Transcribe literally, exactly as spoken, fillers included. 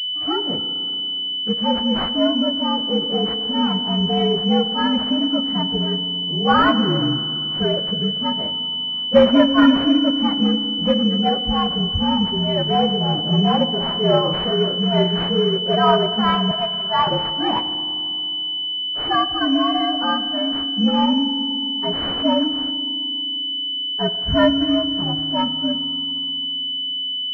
Perfect. Because we still look at it as planned and there is no pharmaceutical company lobbying for it to be covered. There's no pharmaceutical company giving you notepads and pens in your resume and medical skills so that you know to get all the time that you write a script. Saw Palmetto offers men a safe, appropriate, and effective